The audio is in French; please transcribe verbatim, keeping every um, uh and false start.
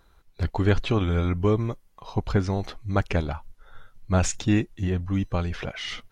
La couverture de l'album représente Makala, masqué et ébloui par les flashs.